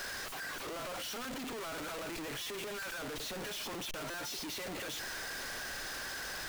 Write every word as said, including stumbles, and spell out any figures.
La persona titular de la Direcció General de Centres Concertats i Centres